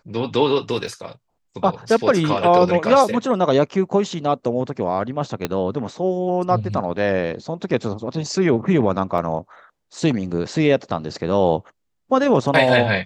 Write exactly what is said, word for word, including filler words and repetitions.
どう、どう、どうですか？そあ、のスポーツ変やっぱり、わるってことにあの、いや、も関して。ちろんなんか野球恋しいなと思う時はありましたけど、でもそうなってたうんので、その時はちょっと私水曜、冬はなんかあの、スイミング、水泳やってたんですけど、まあでもその、はいはいはい。